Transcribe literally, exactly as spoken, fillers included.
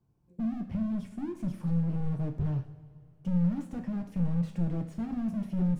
Unabhängig von sich von Europa. Die Mastercard Finanzstudie zwanzig vierundzwanzig